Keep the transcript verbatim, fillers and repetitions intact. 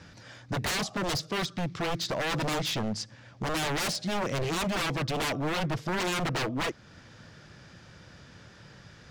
The gospel must first be preached to all the nations. When they arrest you and hand you over, do not worry beforehand about what